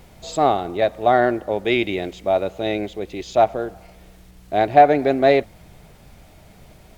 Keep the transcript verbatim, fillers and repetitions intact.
Son, yet learned obedience by the things which he suffered, and having been made